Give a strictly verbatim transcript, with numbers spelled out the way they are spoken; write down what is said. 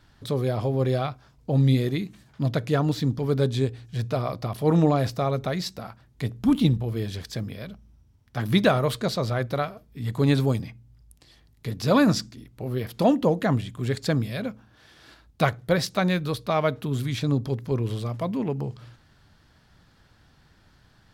Covia hovoria o miery, no tak ja musím povedať, že, že tá, tá formula je stále tá istá. Keď Putin povie, že chce mier, tak vydá rozkaz a zajtra je koniec vojny. Keď Zelenský povie v tomto okamžiku, že chce mier, tak prestane dostávať tú zvýšenú podporu zo západu, lebo